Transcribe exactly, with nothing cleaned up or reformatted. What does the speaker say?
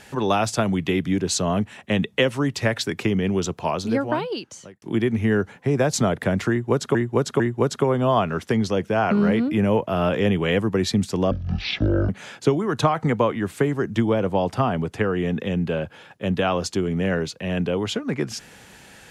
Remember the last time we debuted a song and every text that came in was a positive You're one? You're right. Like we didn't hear, hey, that's not country. What's going what's going what's going on? Or things like that, mm-hmm. right? You know, uh, anyway, everybody seems to love it. So we were talking about your favorite duet of all time with Terry and and, uh, and Dallas doing theirs. And uh, we're certainly getting